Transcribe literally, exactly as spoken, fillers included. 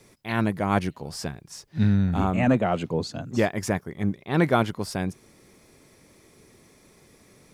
anagogical sense. Mm. Um, the anagogical sense. Yeah, exactly. In the anagogical sense,